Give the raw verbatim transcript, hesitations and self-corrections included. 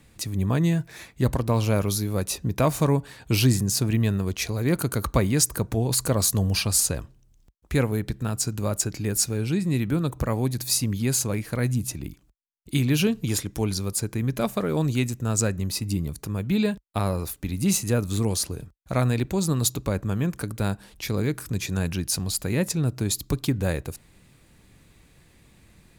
Внимание, я продолжаю развивать метафору «Жизнь современного человека как поездка по скоростному шоссе». Первые пятнадцать-двадцать лет своей жизни ребенок проводит в семье своих родителей. Или же, если пользоваться этой метафорой, он едет на заднем сиденье автомобиля, а впереди сидят взрослые. Рано или поздно наступает момент, когда человек начинает жить самостоятельно, то есть покидает автомобиль.